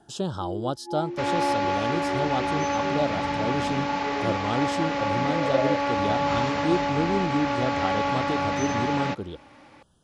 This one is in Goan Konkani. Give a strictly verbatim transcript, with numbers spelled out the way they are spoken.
जशें हांव वाचतां तशें सगळ्यांनीच हें वाचून आपल्या राष्ट्राविशीं, धर्माविशीं अभिमान जागृत करया आनी एक नवीन यूग ह्या भारत माते खातीर निर्माण करया.